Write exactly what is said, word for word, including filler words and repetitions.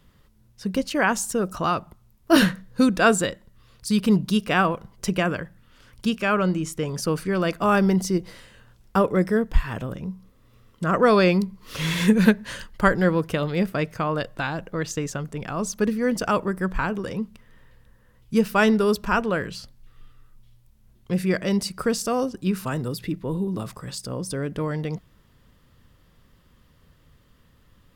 So get your ass to a club. Who does it? So you can geek out together. Geek out on these things. So if you're like, oh, I'm into outrigger paddling, not rowing. Partner will kill me if I call it that or say something else. But if you're into outrigger paddling, you find those paddlers. If you're into crystals, you find those people who love crystals. They're adorned in